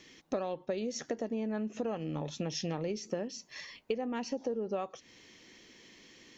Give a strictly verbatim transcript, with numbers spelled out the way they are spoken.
Però el país que tenien enfront els nacionalistes era massa heterodox.